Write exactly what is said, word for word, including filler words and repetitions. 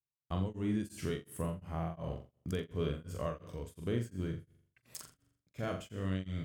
I'm gonna read it straight from how they put it in this article. So basically, capturing